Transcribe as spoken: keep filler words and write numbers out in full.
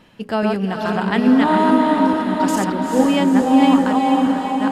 Ikaw yung nakaraan na, kasalukuyan mo, at